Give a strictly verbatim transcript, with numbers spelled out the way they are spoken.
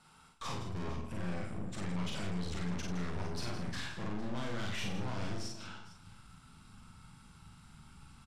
culpable uh, very much, and was very much aware of what was happening. But my reaction was,